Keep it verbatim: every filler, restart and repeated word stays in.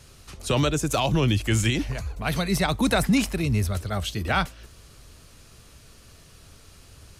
So haben wir das jetzt auch noch nicht gesehen. Ja, manchmal ist ja auch gut, dass nicht drin ist, was draufsteht, ja?